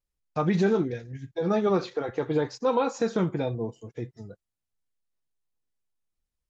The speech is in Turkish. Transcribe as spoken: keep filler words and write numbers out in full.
Tabii canım, yani müziklerinden yola çıkarak yapacaksın ama ses ön planda olsun şeklinde.